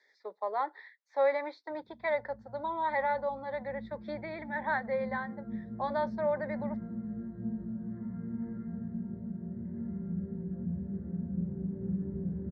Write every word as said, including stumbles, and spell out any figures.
su falan. Söylemiştim, iki kere katıldım ama herhâlde onlara göre çok iyi değilim herhâlde, eğlendim. Ondan sonra orada bir grup